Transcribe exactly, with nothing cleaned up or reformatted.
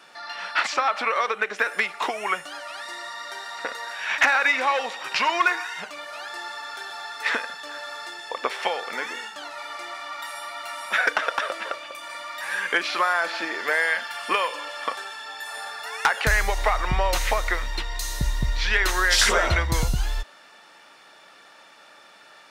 Shout out to the other niggas that be coolin'. Have these hoes drooling? What the fuck, nigga? It's slime shit, man. Look, I came up out the motherfucking G A Red Clay, nigga.